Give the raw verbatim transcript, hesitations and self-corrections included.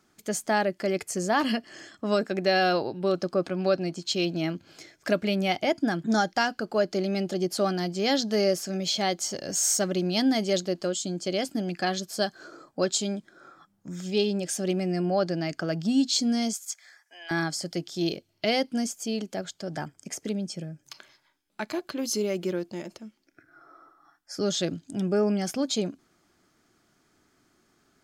Это старые коллекции Zara, вот, когда было такое прям модное течение вкрапления этно. Ну а так, какой-то элемент традиционной одежды совмещать с современной одеждой, это очень интересно, мне кажется, очень в веяниях современной моды на экологичность, на все-таки этно-стиль, так что да, экспериментирую. А как люди реагируют на это? Слушай, был у меня случай...